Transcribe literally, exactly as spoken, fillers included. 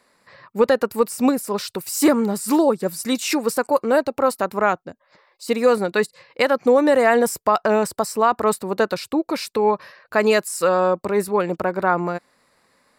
Вот этот вот смысл, что всем назло, я взлечу высоко, но это просто отвратно. Серьезно, то есть этот номер реально спа- э, спасла просто вот эта штука, что конец э, произвольной программы